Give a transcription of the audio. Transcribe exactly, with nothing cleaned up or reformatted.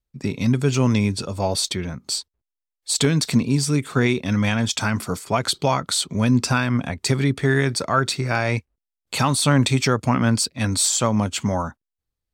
The individual needs of all students. Students can easily create and manage time for flex blocks, win time, activity periods, R T I, counselor and teacher appointments, and so much more.